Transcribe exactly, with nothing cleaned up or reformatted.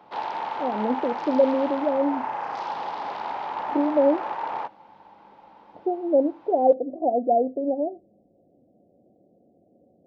อ่านหนังสือพิมพ์วันนี้หรือยังรู้ไหมเครื่องนั้นกลายเป็นข่าวใหญ่ไปแล้ว